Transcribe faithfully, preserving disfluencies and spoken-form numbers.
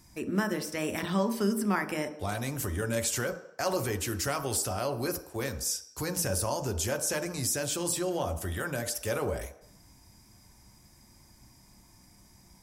Mother's Day at Whole Foods Market. Planning for your next trip? Elevate your travel style with Quince. Quince has all the jet-setting essentials you'll want for your next getaway.